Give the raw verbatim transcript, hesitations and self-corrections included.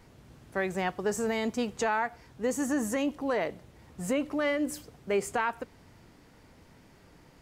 For example, this is an antique jar. This is a zinc lid. Zinc lids, they stop the